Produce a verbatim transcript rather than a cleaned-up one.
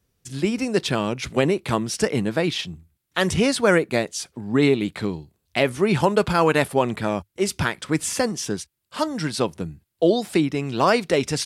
leading the charge when it comes to innovation. And here's where it gets really cool. Every Honda-powered F one car is packed with sensors, hundreds of them, all feeding live data